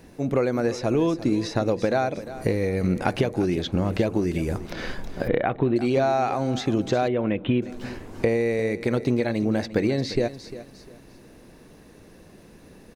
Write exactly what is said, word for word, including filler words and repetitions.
un problema de salud y se ha de operar, eh, ¿a qué acudís? ¿No? ¿A qué acudiría? Eh, acudiría a un cirurgià y a un equip eh, que no tinguera ninguna experiencia.